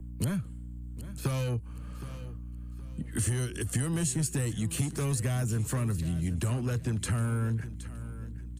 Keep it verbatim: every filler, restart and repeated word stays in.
Yeah. So if you're if you're Michigan State, you keep those guys in front of you. You don't let them turn